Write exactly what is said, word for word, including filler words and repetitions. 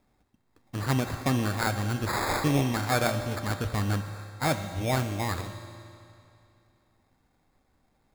and how much fun we're having. I'm just singing my heart out into this microphone. I'm, I have one line.